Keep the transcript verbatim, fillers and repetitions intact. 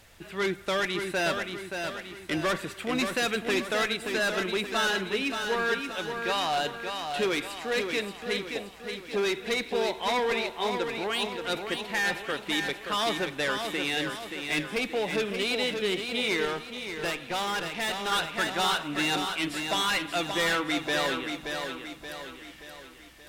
through thirty-seven. In verses twenty-seven through thirty-seven, we find these words of God to a stricken people, to a people already on the brink of catastrophe because of their sins, and people who needed to hear that God had not forgotten them in spite of their rebellion.